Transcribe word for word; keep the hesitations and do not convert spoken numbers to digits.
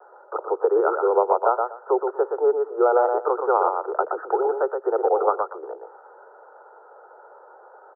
Prototyry a chvílová vata jsou přesně cílené i protilátky, ať už po infekci nebo od vakcíny.